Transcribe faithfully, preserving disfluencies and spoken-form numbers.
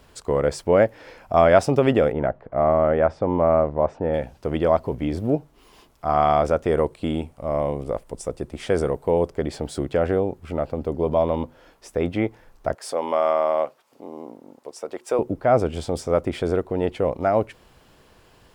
skôr svoje. Ja som to videl inak. Ja som vlastne to videl ako výzvu a za tie roky, za v podstate tých šesť rokov, odkedy som súťažil už na tomto globálnom stage, tak som v podstate chcel ukázať, že som sa za tých šesť rokov niečo naučil.